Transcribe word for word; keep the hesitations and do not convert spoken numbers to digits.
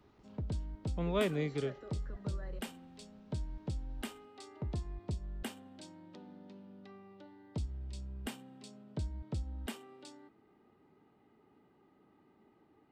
Онлайн-игры.